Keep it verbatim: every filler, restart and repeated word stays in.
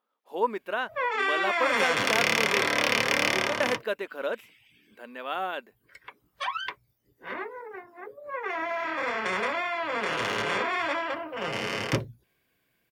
हो मित्रा, मला पण जायचं आतमध्ये. फुकट आहेत का ते खरंच? धन्यवाद.